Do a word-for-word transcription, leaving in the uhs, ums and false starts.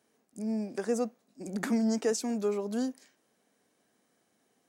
réseaux de communication d'aujourd'hui